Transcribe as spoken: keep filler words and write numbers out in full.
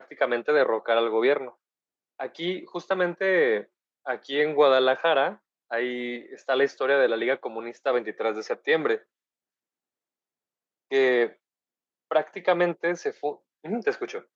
prácticamente derrocar al gobierno. Aquí, justamente, aquí en Guadalajara, ahí está la historia de la Liga Comunista veintitrés de septiembre, que prácticamente se fue... Te escucho.